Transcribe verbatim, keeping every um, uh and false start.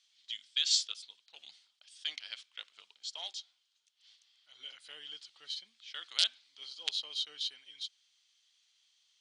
do this, that's not a problem. I think I have grep available installed. A, a very little question. Sure, go ahead. Does it also search in inst